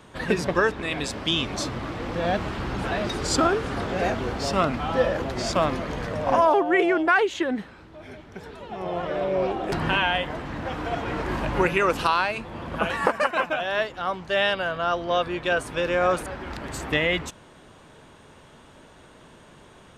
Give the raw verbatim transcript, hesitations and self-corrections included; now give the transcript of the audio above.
His birth name is Beans. Dad? Son? Dad? Son. Dad. Son. Oh, reunition! Hi. We're here with Hi. Hey, I'm Dan and I love you guys' videos. Stage.